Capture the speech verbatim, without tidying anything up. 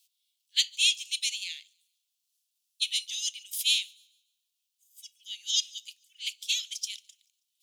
laddeji liberiyaɗi ina jooɗi no feewi fuɗgo yongo e kulle kewɗe certuɗe